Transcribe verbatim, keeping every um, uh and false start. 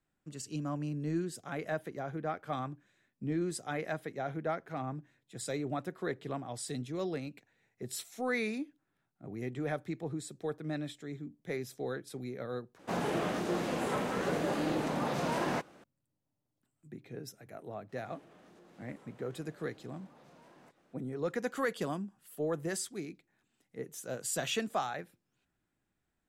just email me newsif at yahoo dot com, newsif at yahoo dot com. Just say you want the curriculum. I'll send you a link. It's free. Uh, we do have people who support the ministry who pays for it, so we are... Because I got logged out. All right, we go to the curriculum. When you look at the curriculum for this week, it's uh, session five.